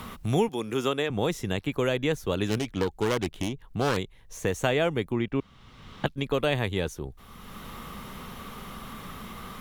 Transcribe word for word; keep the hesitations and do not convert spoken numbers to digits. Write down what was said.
মোৰ বন্ধুজনে মই চিনাকি কৰাই দিয়া ছোৱালীজনীক লগ কৰা দেখি মই চেশ্বায়াৰ মেকুৰীটোৰ দাঁত নিকটাই হাঁহি আছোঁ।